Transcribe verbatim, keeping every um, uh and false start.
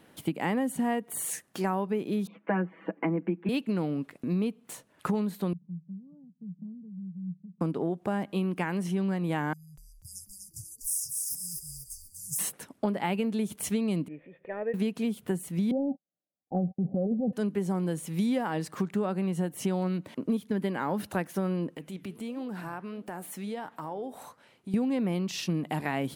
Einerseits glaube ich, dass eine Begegnung mit Kunst und, und Oper in ganz jungen Jahren und eigentlich zwingend ist. Ich glaube wirklich, dass wir als Gesellschaft und besonders wir als Kulturorganisation nicht nur den Auftrag, sondern die Bedingung haben, dass wir auch junge Menschen erreichen.